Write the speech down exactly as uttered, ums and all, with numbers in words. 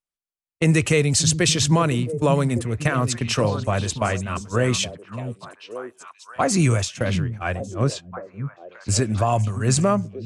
indicating suspicious money flowing into accounts controlled by this Biden operation. Why is the U S Treasury hiding those? Does it involve Burisma?